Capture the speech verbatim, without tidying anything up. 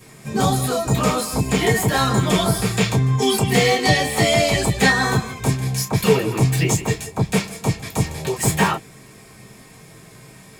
Nosotros estamos, ustedes están. Estoy muy triste.